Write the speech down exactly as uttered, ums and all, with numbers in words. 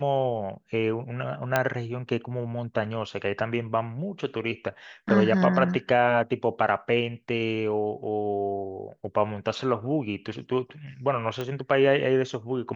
como eh, una, una región que es como montañosa, que ahí también van muchos turistas, pero ya para Ajá. practicar tipo parapente o, o, o para montarse los buggy. Tú- tú- tú- bueno, no sé si en tu país hay, hay de esos buggy